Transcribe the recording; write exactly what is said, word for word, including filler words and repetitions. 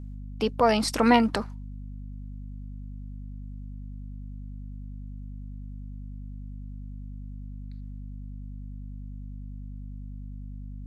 tipo de instrumento.